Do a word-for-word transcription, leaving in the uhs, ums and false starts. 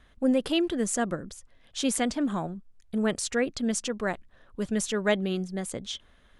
When they came to the suburbs, she sent him home and went straight to Mister Brett with Mister Redmain's message.